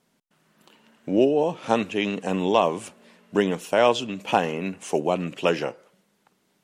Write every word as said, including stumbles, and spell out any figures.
War, hunting, and love bring a thousand pain for one pleasure.